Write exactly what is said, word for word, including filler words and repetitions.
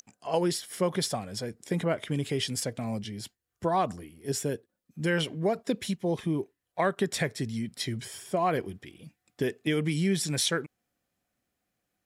always focused on as I think about communications technologies broadly is that there's what the people who architected YouTube thought it would be, that it would be used in a certain